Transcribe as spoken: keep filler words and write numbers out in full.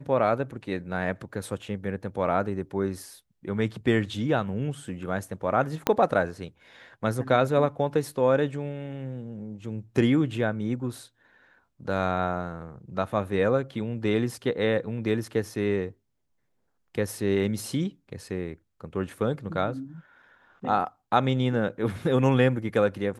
temporada, porque na época só tinha a primeira temporada e depois eu meio que perdi anúncio de mais temporadas e ficou pra trás, assim. Mas no caso ela Uhum. conta a história de um, de um trio de amigos da, da favela, que um deles quer, é, um deles quer ser, quer ser M C, quer ser cantor de funk, no caso. Uhum. Sim. A, a menina, eu, eu não lembro o que que ela queria